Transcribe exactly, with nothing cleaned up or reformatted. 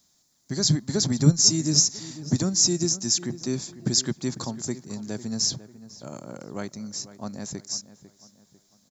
Because we, because we don't see this we don't see this descriptive prescriptive conflict in Levinas' uh, writings on ethics.